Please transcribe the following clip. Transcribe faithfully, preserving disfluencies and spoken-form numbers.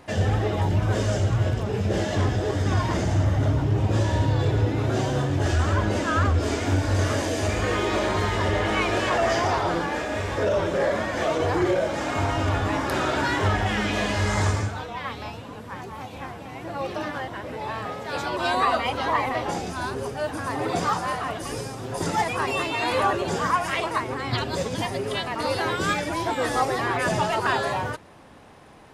เขาไปถ่ายเลย